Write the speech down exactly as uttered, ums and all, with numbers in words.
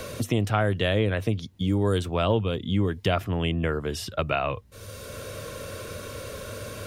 the entire day, and I think you were as well, but you were definitely nervous about